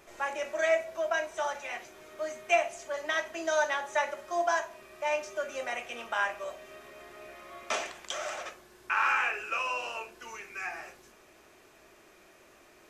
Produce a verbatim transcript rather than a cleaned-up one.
by the brave Cuban soldiers whose deaths will not be known outside of Cuba thanks to the American embargo. I love doing that.